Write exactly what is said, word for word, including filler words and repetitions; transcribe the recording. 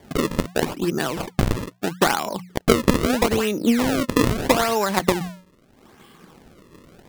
email. Well, anybody know Pro or have been